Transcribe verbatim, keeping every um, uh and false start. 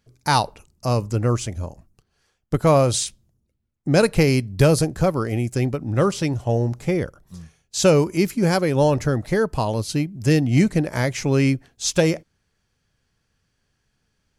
out of the nursing home, because Medicaid doesn't cover anything but nursing home care. Mm. So if you have a long-term care policy, then you can actually stay